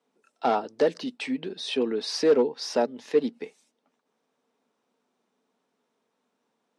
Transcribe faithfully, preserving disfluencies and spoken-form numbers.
à d'altitude sur le Cerro San Felipe.